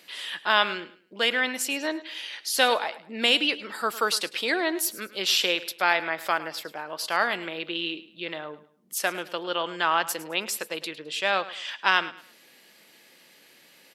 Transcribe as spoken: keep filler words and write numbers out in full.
um, later in the season. So I, maybe her first appearance is shaped by my fondness for Battlestar, and maybe, you know, some of the little nods and winks that they do to the show. Um,